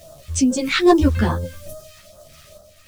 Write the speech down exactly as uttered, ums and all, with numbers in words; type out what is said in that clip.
증진 항암 효과.